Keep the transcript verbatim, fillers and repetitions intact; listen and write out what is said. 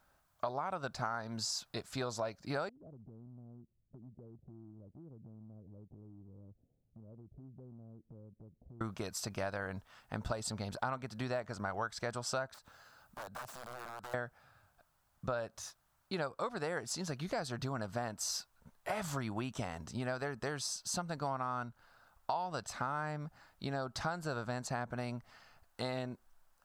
a lot of the times it feels like, you know, you got a game night that you go to, like we had a game night locally where, you know, every Tuesday night the, the crew gets together and, and play some games. I don't get to do that because my work schedule sucks, but that's over there. But, you know, over there it seems like you guys are doing events every weekend. You know, there there's something going on all the time, you know, tons of events happening. And